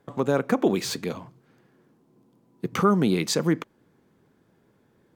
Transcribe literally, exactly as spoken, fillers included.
about that a couple weeks ago. It permeates every